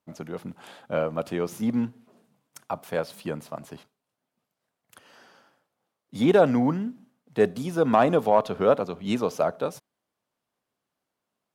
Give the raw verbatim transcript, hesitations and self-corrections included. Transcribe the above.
zu dürfen. Äh, Matthäus sieben, ab Vers vierundzwanzig. Jeder nun, der diese meine Worte hört, also Jesus sagt das,